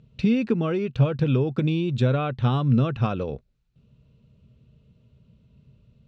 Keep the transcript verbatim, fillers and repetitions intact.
ઠીક મળી ઠઠ લોકની જરા ઠામ ન ઠાલો.